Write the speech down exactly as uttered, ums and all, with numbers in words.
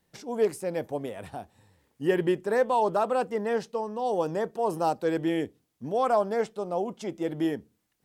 uvijek se ne pomjera. Jer bi trebao odabrati nešto novo, nepoznato, jer bi morao nešto naučiti, jer bi